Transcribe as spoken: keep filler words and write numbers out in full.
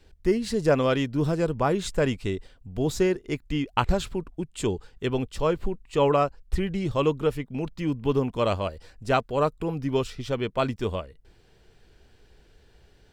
তেইশে জানুয়ারি দুহাজার বাইশ তারিখে বোসের একটি আঠাশ ফুট উচ্চ এবং ছয় ফুট চওড়া থ্রি ডি হলোগ্রাফিক মূর্তি উদ্বোধন করা হয়, যা পরাক্রম দিবস হিসাবে পালিত হয়।